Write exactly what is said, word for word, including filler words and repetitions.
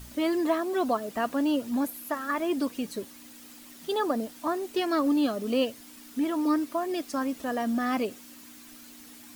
Film राम्रो भए तापनि म साह्रै दुखी छु किनभने अन्त्यमा उनीहरूले मेरो मनपर्ने चरित्रलाई मारे।